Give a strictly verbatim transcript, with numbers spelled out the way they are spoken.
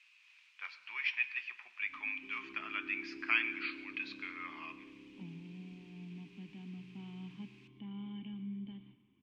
Das durchschnittliche Publikum dürfte allerdings kein geschultes Gehör haben.